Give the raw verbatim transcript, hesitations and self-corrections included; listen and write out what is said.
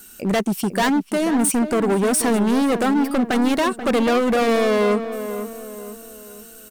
gratificante, me siento orgullosa de mí y de todas mis compañeras por el logro